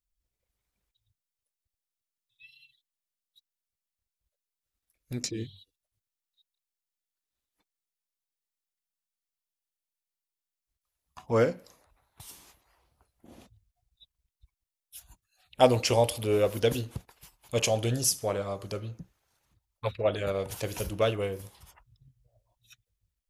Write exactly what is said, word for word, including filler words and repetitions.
Ok. Ouais. Ah, donc tu rentres de Abu Dhabi. Ouais, tu rentres de Nice pour aller à Abu Dhabi. Non, pour aller à... T'habites à Dubaï, ouais.